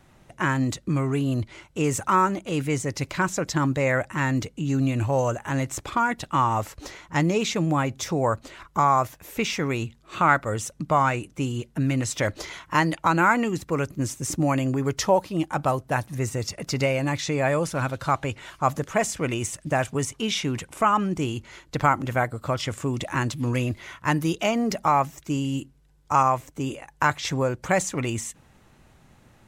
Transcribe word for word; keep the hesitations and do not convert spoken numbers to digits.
and Marine is on a visit to Castletownbere and Union Hall, and it's part of a nationwide tour of fishery harbours by the Minister. And on our news bulletins this morning, we were talking about that visit today. And actually, I also have a copy of the press release that was issued from the Department of Agriculture, Food and Marine. And the end of the of the actual press release